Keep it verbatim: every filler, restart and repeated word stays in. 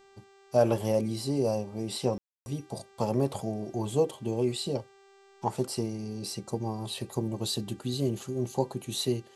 à le réaliser, à réussir dans la vie pour permettre aux, aux autres de réussir. En fait, c'est c'est comme un- c'est comme une recette de cuisine. Une fois, une fois que tu sais